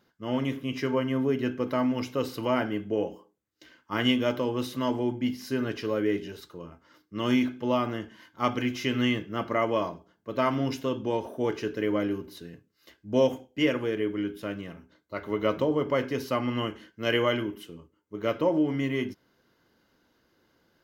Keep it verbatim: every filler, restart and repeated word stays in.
Но у них ничего не выйдет, потому что с вами Бог. Они готовы снова убить Сына Человеческого, но их планы обречены на провал, потому что Бог хочет революции. Бог первый революционер. Так вы готовы пойти со мной на революцию? Вы готовы умереть